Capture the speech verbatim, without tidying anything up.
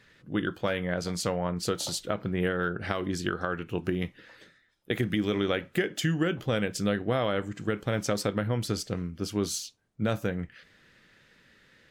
what you're playing as and so on. So it's just up in the air how easy or hard it'll be. It could be literally like, get two red planets, and like, wow, I have red planets outside my home system. This was nothing.